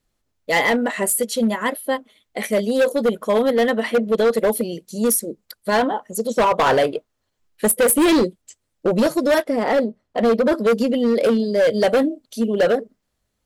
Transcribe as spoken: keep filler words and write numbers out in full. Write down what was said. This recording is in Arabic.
يعني انا ما حسيتش اني عارفه اخليه ياخد القوام اللي انا بحبه دوت اللي هو في الكيس و- فاهمه، حسيته صعب عليا فاستسهلت. وبياخد وقت اقل، انا يا دوبك بجيب ال- ال- اللبن، كيلو لبن،